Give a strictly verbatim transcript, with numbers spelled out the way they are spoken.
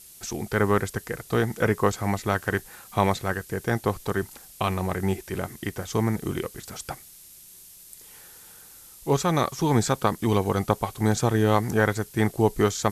Suun terveydestä kertoi erikoishammaslääkäri, hammaslääketieteen tohtori Anna-Mari Nihtilä Itä-Suomen yliopistosta. Osana Suomi sata juhlavuoden tapahtumien sarjaa järjestettiin Kuopiossa